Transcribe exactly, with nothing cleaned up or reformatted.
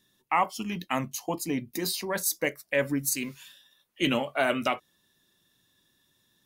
absolutely and totally disrespect every team, you know, um, that